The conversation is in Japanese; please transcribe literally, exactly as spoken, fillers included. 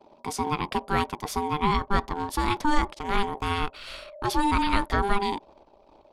とすんなら、結婚相手とすんなら、まあ多分そんなに遠いわけじゃないので、まあそんなになんかあんまり